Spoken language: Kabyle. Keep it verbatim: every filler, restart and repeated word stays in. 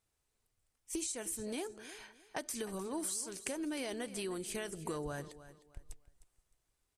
Ticcert-nni ad telhu i ufṣel kan ma yerna-d yiwen kra deg wawal.